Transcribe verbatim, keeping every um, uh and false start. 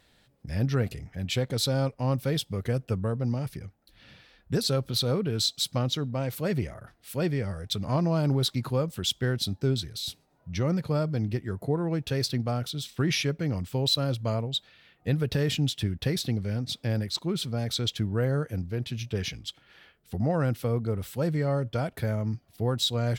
and drinking. And check us out on Facebook at The Bourbon Mafia. This episode is sponsored by Flaviar. Flaviar, it's an online whiskey club for spirits enthusiasts. Join the club and get your quarterly tasting boxes, free shipping on full-size bottles, invitations to tasting events, and exclusive access to rare and vintage editions. For more info, go to flaviar.com forward slash